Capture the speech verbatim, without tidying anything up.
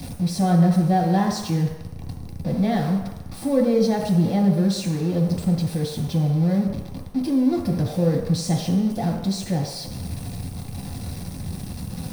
We saw enough of that last year. But now, four days after the anniversary of the twenty-first of January, we can look at the horrid procession without distress.